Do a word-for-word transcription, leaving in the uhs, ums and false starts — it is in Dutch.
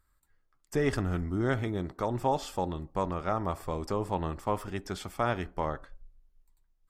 Tegen hun muur hing een canvas van een panoramafoto van hun favoriete safaripark.